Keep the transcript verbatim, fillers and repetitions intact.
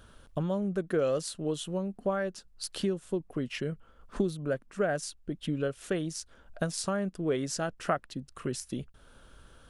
Among the girls was one quiet, skillful creature, whose black dress, peculiar face, and silent ways attracted Christie.